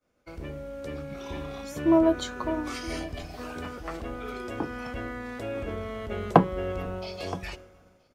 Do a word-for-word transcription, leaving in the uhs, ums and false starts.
З молочком.